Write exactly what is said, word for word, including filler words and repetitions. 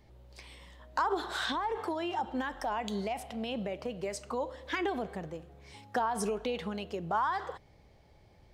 अब हर कोई अपना कार्ड लेफ्ट में बैठे गेस्ट को हैंड ओवर कर दे। कार्ड्स रोटेट होने के बाद